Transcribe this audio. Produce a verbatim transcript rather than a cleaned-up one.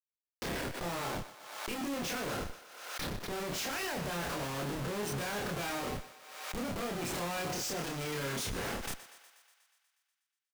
Uh, India and China. Now, the China backlog goes back about probably five to seven years.